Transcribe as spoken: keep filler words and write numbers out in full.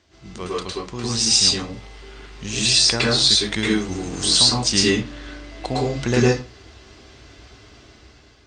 votre position jusqu'à ce que vous vous sentiez complètement